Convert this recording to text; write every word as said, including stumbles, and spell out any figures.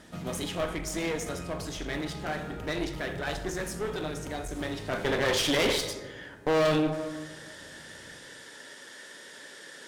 Was ich häufig sehe, ist, dass toxische Männlichkeit mit Männlichkeit gleichgesetzt wird und dann ist die ganze Männlichkeit generell schlecht. Und